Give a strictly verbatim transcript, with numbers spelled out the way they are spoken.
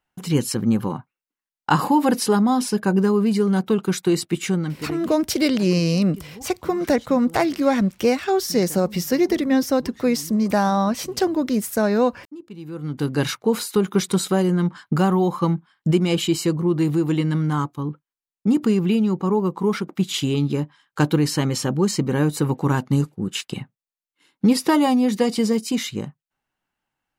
смотреться в него. А Ховард сломался, когда увидел на только что испеченном пироге. 삼공칠일 님, 새콤달콤 딸기와 함께 하우스에서 빗소리 들으면서 듣고 있습니다. 신청곡이 있어요. Перевернутых горшков с только что сваренным горохом, дымящейся грудой, вываленным на пол. Ни появления у порога крошек печенья, которые сами собой собираются в аккуратные кучки. Не стали они ждать и затишья.